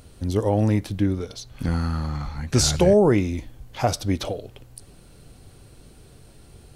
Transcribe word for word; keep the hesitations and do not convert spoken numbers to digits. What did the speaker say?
are only to do this. Oh, I got the story it. has to be told.